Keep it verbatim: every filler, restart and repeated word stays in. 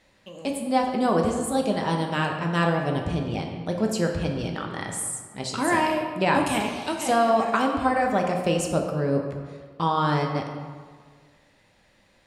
It's nev no, this is like an an a mat a matter of an opinion. Like, what's your opinion on this, I should say. Alright. Yeah. Okay. Okay. So, I'm part of, like, a Facebook group on